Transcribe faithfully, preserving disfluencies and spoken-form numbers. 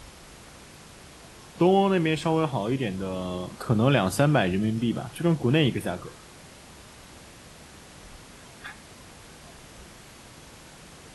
东欧那边稍微好一点的，可能两三百人民币吧，就跟国内一个价格。